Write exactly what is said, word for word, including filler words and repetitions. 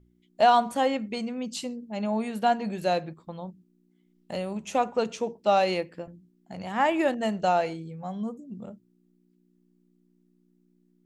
E, Antalya benim için hani o yüzden de güzel bir konum. Hani uçakla çok daha yakın. Hani her yönden daha iyiyim, anladın mı?